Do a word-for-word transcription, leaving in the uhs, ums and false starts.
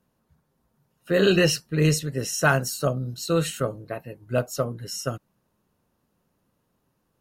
Fill this place with a sandstorm so strong that it blots out the sun.